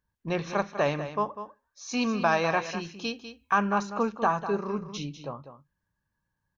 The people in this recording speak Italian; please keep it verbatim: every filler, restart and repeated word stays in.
Nel frattempo, Simba e Rafiki hanno ascoltato il ruggito.